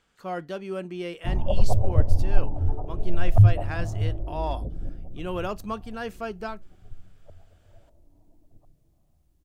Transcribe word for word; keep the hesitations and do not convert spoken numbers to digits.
card, W N B A, and esports too. Monkey Knife Fight has it all. You know what else Monkey Knife Fight dot com